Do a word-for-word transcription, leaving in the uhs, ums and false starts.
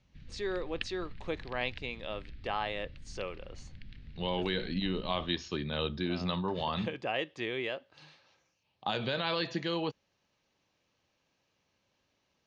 What's your what's your quick ranking of diet sodas? Well, we you obviously know Dew's uh, number one. Diet Dew, yep. I then I like to go with